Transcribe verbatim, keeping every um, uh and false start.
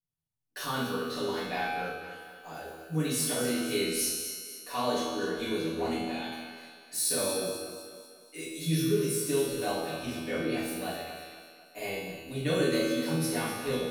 convert to linebacker. Uh, when he started his college career, he was a running back. So i- he's really still developing. He's very athletic. And we noted that he comes downhill